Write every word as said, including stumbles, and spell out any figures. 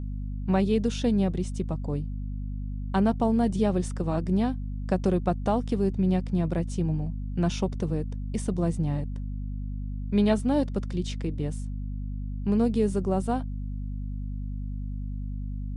Моей душе не обрести покой. Она полна дьявольского огня, который подталкивает меня к необратимому, нашептывает и соблазняет. Меня знают под кличкой Бес. Многие за глаза